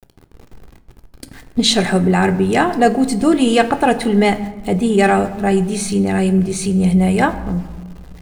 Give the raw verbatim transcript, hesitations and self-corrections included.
نشرحه بالعربيه. لا غوت دو لي هي قطره الماء، هذه هي راهي ديسيني، راهي مديسيني هنايا